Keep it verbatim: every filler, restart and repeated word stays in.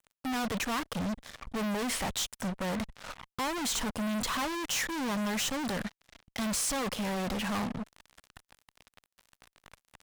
Now the Draken, when they fetched the wood, always took an entire tree on their shoulder, and so carried it home.